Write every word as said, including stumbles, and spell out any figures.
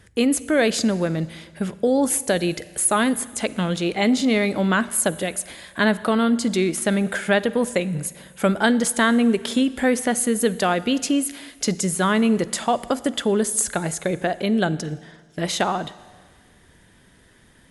Inspirational women who have all studied science, technology, engineering or maths subjects and have gone on to do some incredible things, from understanding the key processes of diabetes to designing the top of the tallest skyscraper in London, the Shard.